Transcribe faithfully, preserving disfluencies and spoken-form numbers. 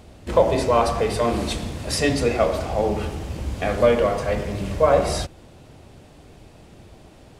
Pop this last piece on, which essentially helps to hold our low dye taping in place.